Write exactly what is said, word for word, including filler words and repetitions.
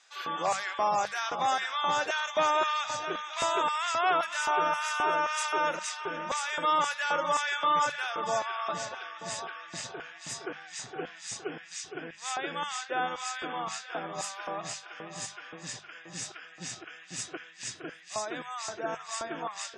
وای مادر وای مادر وای مادر وای مادر وای مادر وای وای مادر وای مادر وای مادر وای مادر